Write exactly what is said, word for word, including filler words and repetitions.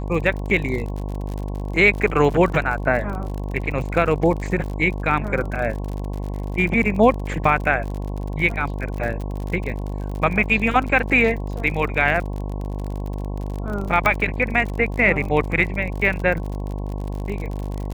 Project के लिए एक रोबोट बनाता है, हाँ। लेकिन उसका रोबोट सिर्फ एक काम हाँ। करता है, टीवी रिमोट छुपाता है, ये काम करता है, ठीक है। मम्मी टीवी ऑन करती है, रिमोट गायब। हाँ। पापा क्रिकेट मैच देखते हैं, हाँ। रिमोट फ्रिज में के अंदर, ठीक है।